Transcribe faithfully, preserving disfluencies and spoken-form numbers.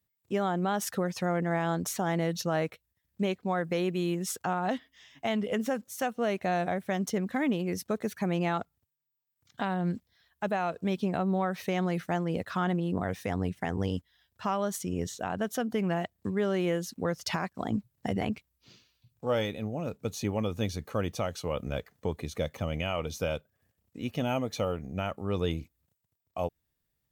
Elon Musk who are throwing around signage like "Make More Babies," uh, and and stuff, stuff like uh, our friend Tim Carney, whose book is coming out, um, about making a more family-friendly economy, more family-friendly policies. Uh, that's something that really is worth tackling, I think. Right, and one of let's see, one of the things that Carney talks about in that book he's got coming out is that the economics are not really